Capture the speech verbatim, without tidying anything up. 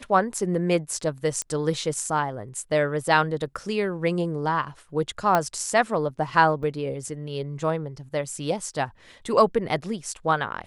At once, in the midst of this delicious silence, there resounded a clear, ringing laugh, which caused several of the halberdiers, in the enjoyment of their siesta, to open at least one eye.